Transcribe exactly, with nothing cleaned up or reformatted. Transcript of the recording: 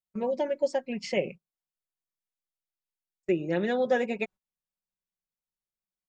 Me gustan mis cosas cliché. Sí, a mí no me gusta de que, que